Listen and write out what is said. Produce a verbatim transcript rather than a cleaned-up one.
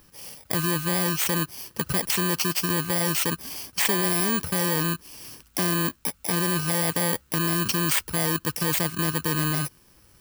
of the voice and the proximity to the voice. And so when I'm playing, um, I don't know how ever a mountain's play because I've never been in a